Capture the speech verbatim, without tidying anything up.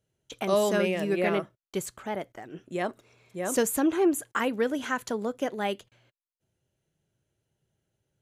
And oh, so man, you're yeah. going to discredit them. Yep. Yep. So sometimes I really have to look at like,